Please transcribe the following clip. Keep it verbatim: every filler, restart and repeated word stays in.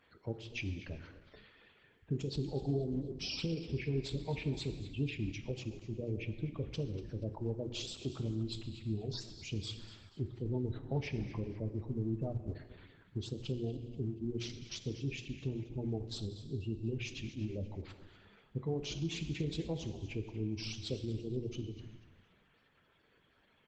odcinkach. Tymczasem ogółem trzy tysiące osiemset dziesięć osób udało się tylko wczoraj ewakuować z ukraińskich miast przez utworzonych osiem korytarzy humanitarnych. Dostarczono również czterdzieści ton pomocy, żywności i leków. Około trzydzieści tysięcy osób uciekło już z zagrożonego przed